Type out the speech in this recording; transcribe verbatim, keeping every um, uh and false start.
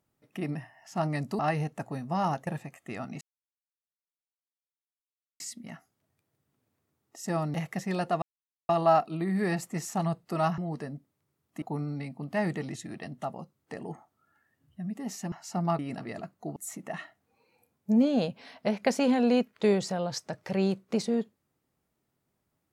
sangen aihetta kuin vaat perfektionismia. Se on ehkä sillä tavalla lyhyesti sanottuna muuten kuin, niin kuin täydellisyyden tavoittelu. Ja miten se sama Tiina vielä kuvat sitä? Niin, ehkä siihen liittyy sellaista kriittisyyttä